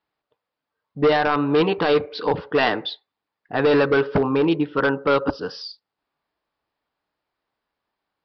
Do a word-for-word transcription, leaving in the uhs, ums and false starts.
There are many types of clamps available for many different purposes.